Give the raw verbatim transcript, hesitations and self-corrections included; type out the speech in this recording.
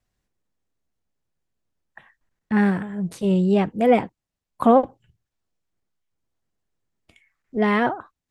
อ่าโอเคเยี่ยมนี่แหละครบแล้ว